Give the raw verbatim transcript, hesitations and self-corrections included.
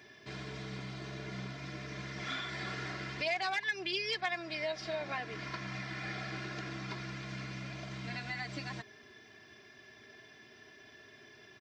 Voy a grabarlo en vídeo para enviárselo a Gaby. Mira, mira, chicas.